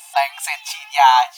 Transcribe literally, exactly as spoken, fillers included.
แต่งเสร็จฉีดยา